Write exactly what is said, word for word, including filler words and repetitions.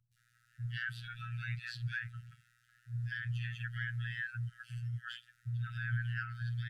Absolutely despicable that gingerbread men are forced to live in houses made